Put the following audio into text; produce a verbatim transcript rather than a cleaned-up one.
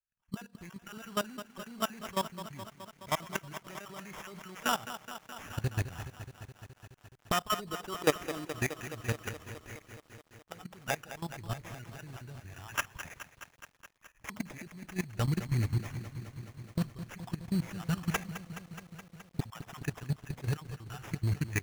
Pink colour वाली वाली वाली फ्रॉक नहीं थी, हाथ में ब्लू कलर वाली शर्ट लूंगा। पापा भी बच्चों के अंदर देखते देखते परंतु मैं कहूँ कि भाई साहब हमारे अंदर निराश है, क्योंकि जेब में कोई दमड़ी नहीं है और बच्चों को इतनी ज्यादा खुशी है, बच्चों के चमकते चेहरों पर उदासी नहीं देखते।